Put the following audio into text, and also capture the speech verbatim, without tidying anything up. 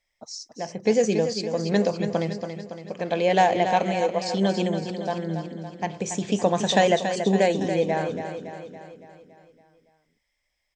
las especias y los condimentos que les ponen, porque en realidad la, la carne de rocino tiene un gusto tan, tan específico, más allá de la textura y de la...